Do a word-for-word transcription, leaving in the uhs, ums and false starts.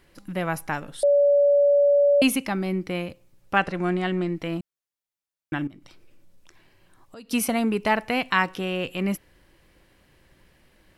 devastados. Físicamente, patrimonialmente, emocionalmente. Hoy quisiera invitarte a que en este